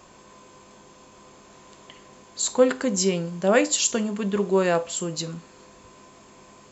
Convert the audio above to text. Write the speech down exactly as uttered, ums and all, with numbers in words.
сколько день давайте что нибудь другое обсудим